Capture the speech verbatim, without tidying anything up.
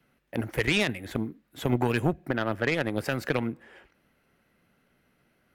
en förening som, som går ihop med en annan förening och sen ska de